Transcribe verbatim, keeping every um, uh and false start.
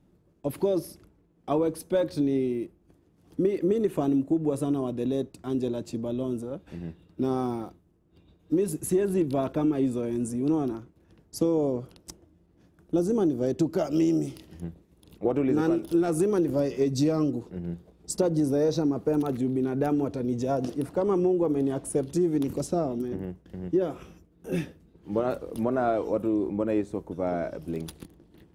Of course, I would expect ni mi, mi ni fan mkubwa sana wa the late Angela Chibalonza. Mm-hmm. Na mi siwezi vaa kama hizo enzi, unaona? So lazima nivae tu kama mimi. Mm-hmm. What will na, lazima nivae age yangu. Mm-hmm. Sitajizaesha mapema juu binadamu watanijaji. If kama Mungu ameni accept hivi niko sawa, man. Mm-hmm. Yeah. Mbona mbona watu mbona Yesu kuvaa bling?